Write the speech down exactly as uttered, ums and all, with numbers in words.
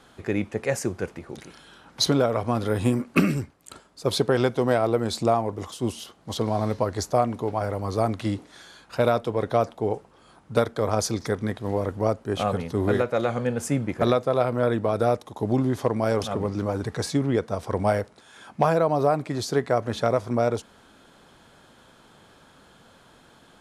करीब तक कैसे उतरती होगी? बिस्मिल्लाहिर्रहमानिर्रहीम। सबसे पहले तो मैं आलम इस्लाम और बिलखुसूस मुसलमानान पाकिस्तान को माह रमज़ान की खैरात व बरक़ात को दर्क और हासिल करने की मुबारकबाद पेश करते हुए अल्लाह ताला हमें नसीब भी करे, अल्लाह ताला हमारी इबादत को कबूल भी फरमाए और उसके बदले में अजर कसीर भी अता फरमाए। माह रमज़ान की जिस तरह का आपने इशारा फरमाया